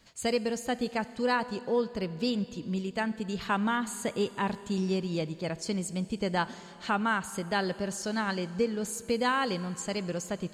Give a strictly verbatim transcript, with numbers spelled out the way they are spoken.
Sarebbero stati catturati oltre venti militanti di Hamas e artiglieria, dichiarazioni smentite da Hamas e dal personale dell'ospedale. Non sarebbero stati